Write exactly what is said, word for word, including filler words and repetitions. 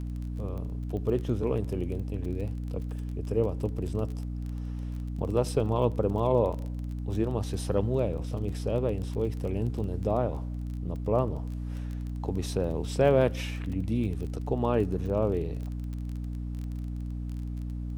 povprečju zelo inteligentni ljudje, tako je treba to priznati. Morda se malo premalo oziroma se sramujejo samih sebe in svojih talentov ne dajo na plano. Ko bi se vse več ljudi v tako mali državi